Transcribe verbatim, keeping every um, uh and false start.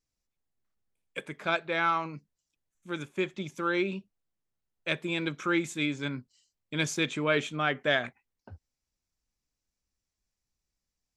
at the cut down for the fifty-three at the end of preseason in a situation like that.